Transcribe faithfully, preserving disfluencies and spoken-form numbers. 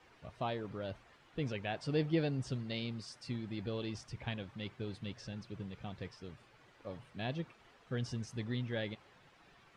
uh, fire breath, things like that. So they've given some names to the abilities to kind of make those make sense within the context of, of Magic. For instance, the green dragon